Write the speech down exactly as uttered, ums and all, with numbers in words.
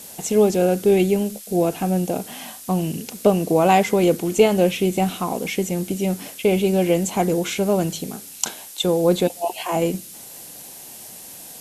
其实我觉得对英国他们的嗯本国来说也不见得是一件好的事情，毕竟这也是一个人才流失的问题嘛。就我觉得还